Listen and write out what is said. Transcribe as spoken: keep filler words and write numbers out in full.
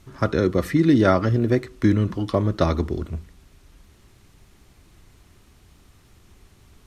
hat er über viele Jahre hinweg Bühnenprogramme dargeboten.